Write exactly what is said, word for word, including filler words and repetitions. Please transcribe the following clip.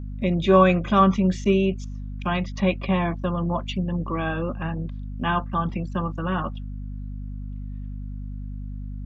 enjoying planting seeds, trying to take care of them and watching them grow, and now planting some of them out.